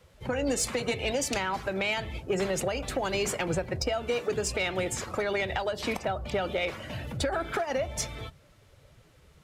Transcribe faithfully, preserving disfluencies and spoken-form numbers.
Putting the spigot in his mouth. The man is in his late twenties and was at the tailgate with his family. It's clearly an L S U tail- tailgate. To her credit,